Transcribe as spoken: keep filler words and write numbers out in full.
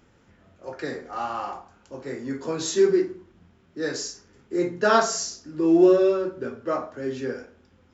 Okay, ah, okay, you consume it. Yes, it does lower the blood pressure.